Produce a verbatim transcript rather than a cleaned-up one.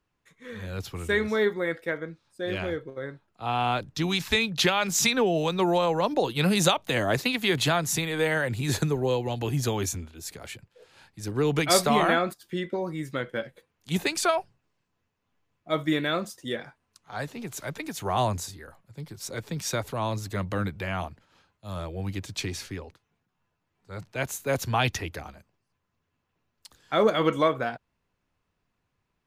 Yeah, that's what it Same is. Same wavelength, Kevin. Same yeah. wavelength. Uh, do we think John Cena will win the Royal Rumble? You know, he's up there. I think if you have John Cena there and he's in the Royal Rumble, he's always in the discussion. He's a real big of star. Of the announced people, he's my pick. You think so? Of the announced, yeah. I think it's I think it's Rollins' year. I think it's I think Seth Rollins is going to burn it down uh, when we get to Chase Field. That, that's that's my take on it. I, w- I would love that.